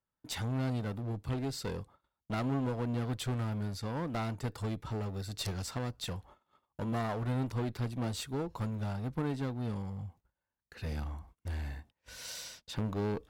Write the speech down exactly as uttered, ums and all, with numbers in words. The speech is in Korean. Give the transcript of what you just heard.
장난이라도 못 팔겠어요. 나물 먹었냐고 전화하면서 나한테 더위 팔라고 해서 제가 사왔죠. 엄마, 올해는 더위 타지 마시고 건강하게 보내자고요. 그래요. 네. 참 그